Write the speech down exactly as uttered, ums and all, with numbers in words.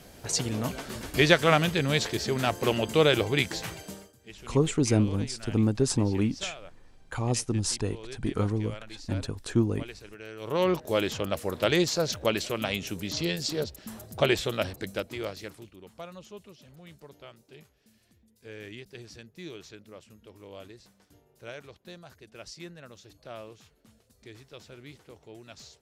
Brasil, ¿no? Ella claramente no es que sea una promotora de los B R I C S. Close resemblance to the medicinal leech caused the mistake to be overlooked until too late. ¿Cuál es el verdadero rol? ¿Cuáles son las fortalezas? ¿Cuáles son las insuficiencias? ¿Cuáles son las expectativas hacia el futuro? Para nosotros es muy importante, eh, y este es el sentido del Centro de Asuntos Globales, traer los temas que trascienden a los estados, que necesitan ser vistos con unas